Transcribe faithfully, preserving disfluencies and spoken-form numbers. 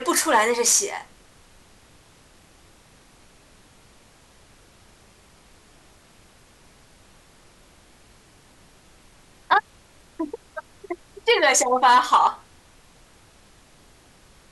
不出来那是血。啊，这个想法好。